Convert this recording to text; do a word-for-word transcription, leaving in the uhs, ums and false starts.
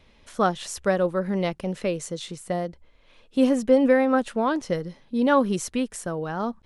Flush spread over her neck and face as she said, "He has been very much wanted. You know he speaks so well."